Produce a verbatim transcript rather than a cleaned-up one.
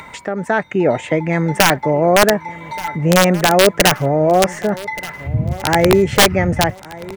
Estamos aqui, ó, chegamos agora, viemos da outra roça, aí chegamos aqui.